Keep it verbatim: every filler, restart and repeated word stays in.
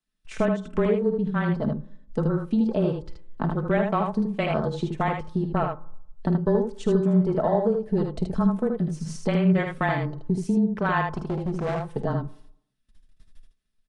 trudged bravely behind him, though her feet ached and her breath often failed as she tried to keep up, and both children did all they could to comfort and sustain their friend, who seemed glad to give his life for them.